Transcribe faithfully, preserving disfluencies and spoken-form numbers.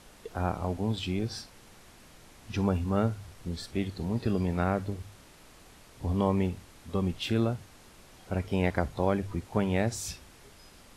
há alguns dias de uma irmã, um espírito muito iluminado, por nome Domitila, para quem é católico e conhece,